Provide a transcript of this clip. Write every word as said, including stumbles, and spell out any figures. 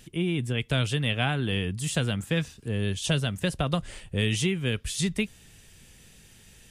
et directeur général euh, du Shazam Fest, euh, Shazam Fest pardon, euh, Gilles Pjitic.